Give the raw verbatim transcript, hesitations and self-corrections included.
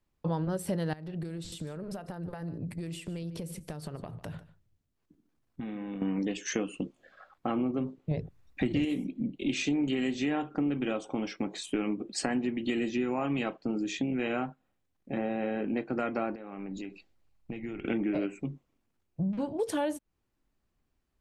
Babamla senelerdir görüşmüyorum. Zaten ben görüşmeyi kestikten sonra battı. Hmm, geçmiş olsun. Anladım. Evet. Peki işin geleceği hakkında biraz konuşmak istiyorum. Sence bir geleceği var mı yaptığınız işin veya e, ne kadar daha devam edecek? Ne gör, E, öngörüyorsun? Bu, bu tarz